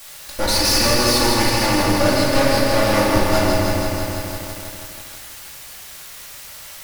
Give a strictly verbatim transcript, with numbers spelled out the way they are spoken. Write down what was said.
Posiciones sobre